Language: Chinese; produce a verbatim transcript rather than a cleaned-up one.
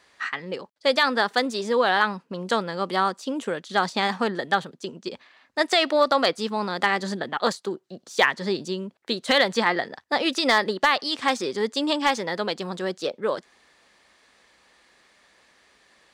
寒流，所以这样的分级是为了让民众能够比较清楚的知道现在会冷到什么境界。那这一波东北季风呢，大概就是冷到二十度以下，就是已经比吹冷气还冷了。那预计呢，礼拜一开始，也就是今天开始呢，东北季风就会减弱。